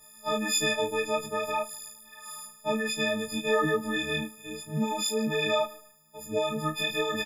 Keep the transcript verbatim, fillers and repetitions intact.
Understand with us breath. Understand the peculiar breathing is no single of one particular